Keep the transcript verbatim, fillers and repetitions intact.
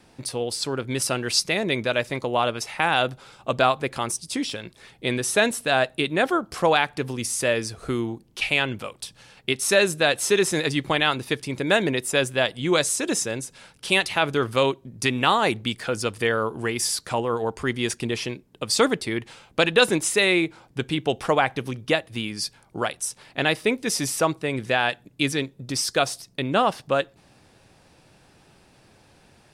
sort of misunderstanding that I think a lot of us have about the Constitution, in the sense that it never proactively says who can vote. It says that citizens, as you point out in the fifteenth Amendment, it says that U S citizens can't have their vote denied because of their race, color, or previous condition of servitude, but it doesn't say the people proactively get these rights. And I think this is something that isn't discussed enough, but